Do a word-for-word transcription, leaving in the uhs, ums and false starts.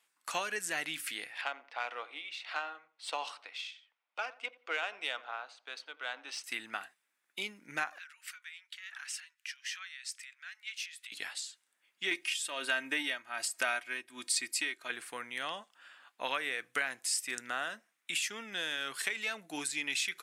کار ظریفیه، هم طراحیش هم ساختش. بعد یه برندی هم هست به اسم برند استیلمن. این معروفه به این که اصلا جوشای استیلمن یه چیز دیگه است. یک سازنده‌ای هم هست در ردوود سیتی کالیفرنیا، آقای برند استیلمن. ایشون خیلی هم گزینشی